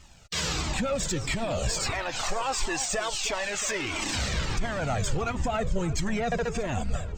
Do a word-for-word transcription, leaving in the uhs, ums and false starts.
Coast to coast and across the South China Sea. Paradise one oh five point three F M.